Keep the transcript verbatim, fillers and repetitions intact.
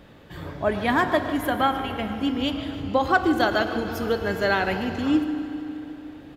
और यहाँ तक कि सबा अपनी मेहंदी में बहुत ही ज़्यादा खूबसूरत नज़र आ रही थी।